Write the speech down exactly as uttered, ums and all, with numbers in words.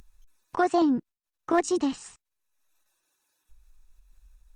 午前ごじです。